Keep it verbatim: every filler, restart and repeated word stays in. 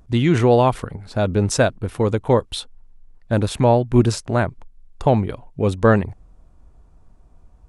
The usual offerings had been set before the corpse, and a small Buddhist lamp, Tomyo, was burning.